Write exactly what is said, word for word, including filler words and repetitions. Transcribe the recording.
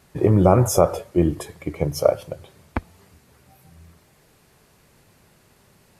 Im Landsat-Bild gekennzeichnet.